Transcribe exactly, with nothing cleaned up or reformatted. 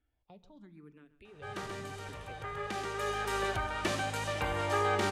I told her you would not be there.